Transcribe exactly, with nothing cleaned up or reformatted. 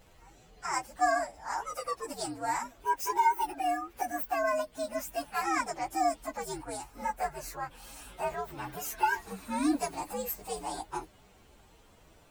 At kung ako taga-podjęła, na przybyłek był, to dostała lekkiego styka. A dobra, to, to podziękuję. No to wyszła równa dyszka. Mhm, dobra, to już tutaj daję.